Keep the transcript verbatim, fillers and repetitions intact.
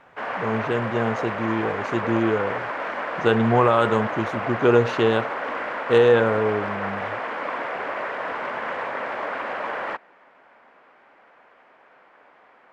Donc j'aime bien ces deux, euh, ces deux euh, animaux-là, donc euh, surtout que leur chair est, euh,